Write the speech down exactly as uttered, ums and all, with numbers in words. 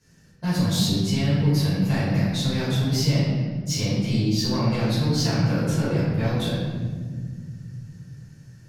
那种时间不存在的感受要出现，前提是忘掉抽象的测量标准。